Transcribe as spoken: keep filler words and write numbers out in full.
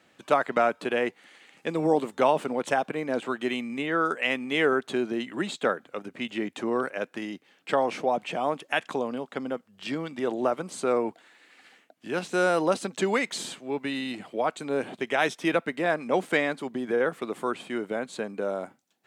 to talk about today in the world of golf and what's happening as we're getting nearer and nearer to the restart of the P G A Tour at the Charles Schwab Challenge at Colonial coming up June the eleventh. So just uh, less than two weeks, we'll be watching the, the guys tee it up again. No fans will be there for the first few events, and uh,